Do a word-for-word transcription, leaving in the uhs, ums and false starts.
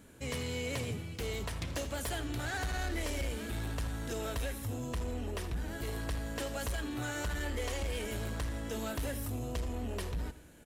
Tô passando mal, tô a ver fumo. Tô passando mal, tô a ver fumo.